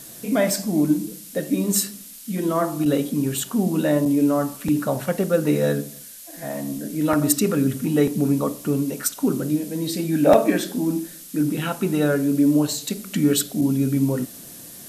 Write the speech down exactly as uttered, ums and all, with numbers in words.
Like my school, that means you'll not be liking your school and you'll not feel comfortable there and you'll not be stable. You'll feel like moving out to next school. But you, when you say you love your school, you'll be happy there. You'll be more stick to your school. You'll be more